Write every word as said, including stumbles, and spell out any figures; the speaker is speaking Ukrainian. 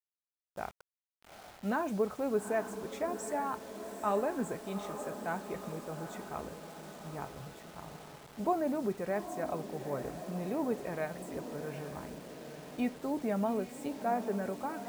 Так, наш бурхливий секс почався, але не закінчився так, як ми того чекали. Я того чекала. Бо не любить ерекція алкоголю, не любить ерекція переживань. І тут я мала всі карти на руках